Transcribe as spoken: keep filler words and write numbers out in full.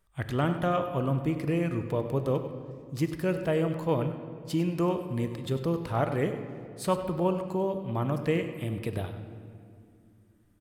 Atlanta Olympic ᱨᱮ ᱨᱩᱯᱟᱹ ᱯᱚᱫᱚᱠ ᱡᱤᱛᱠᱟᱹᱨ ᱛᱟᱭᱚᱢ ᱠᱷᱚᱱ ᱪᱤᱱ ᱫᱚ ᱱᱤᱛ ᱡᱚᱛᱚ ᱛᱷᱟᱨ ᱨᱮ ᱥᱚᱯᱷᱴᱵᱚᱞ ᱠᱚ ᱢᱟᱱᱚᱛ ᱮ ᱮᱢ ᱠᱮᱫᱟ ᱾